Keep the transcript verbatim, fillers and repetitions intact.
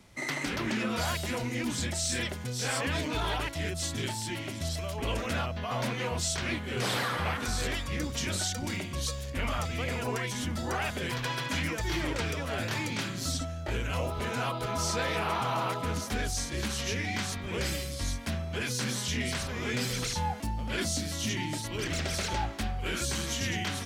Do you like your music sick, sounding like it's disease, blowing up on your speakers like a zit you just squeezed? Am I being way too graphic? Do you feel ill at ease? Then open up and say ah, cause this is Cheese Please. This is Cheese Please. This is Cheese Please. This is Cheese